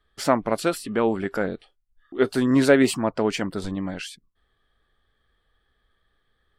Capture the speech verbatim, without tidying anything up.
сам процесс тебя увлекает. Это независимо от того, чем ты занимаешься.